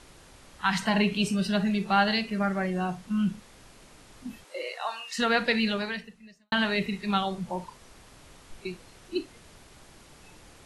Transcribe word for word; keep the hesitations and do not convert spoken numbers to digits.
Ah, está riquísimo, se lo hace mi padre, qué barbaridad. Mm. Eh, se lo voy a pedir, lo voy a ver este fin de semana, le voy a decir que me haga un poco. Sí.